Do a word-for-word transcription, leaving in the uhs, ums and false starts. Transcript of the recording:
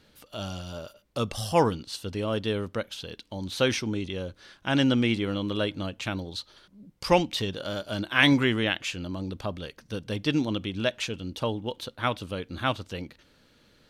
uh, abhorrence for the idea of Brexit on social media and in the media and on the late night channels prompted a, an angry reaction among the public that they didn't want to be lectured and told what to, how to vote and how to think.